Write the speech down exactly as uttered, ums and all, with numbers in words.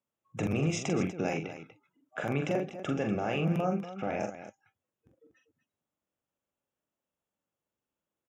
The minister replied, "Committed to the nine-month trial."